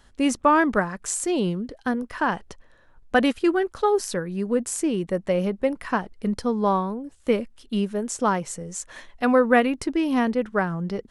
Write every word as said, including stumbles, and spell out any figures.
These barmbracks seemed uncut, but if you went closer you would see that they had been cut into long, thick, even slices, and were ready to be handed round at